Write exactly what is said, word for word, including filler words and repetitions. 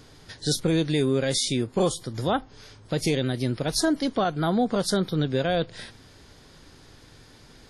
За справедливую Россию просто два, потерян один процент, и по одному проценту набирают